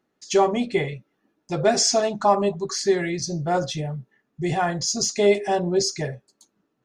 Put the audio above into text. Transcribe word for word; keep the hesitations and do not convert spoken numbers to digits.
Jommeke, the best-selling comic book series in Belgium, behind Suske en Wiske.